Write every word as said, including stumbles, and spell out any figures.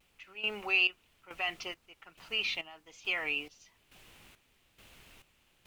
Dreamwave prevented the completion of the series.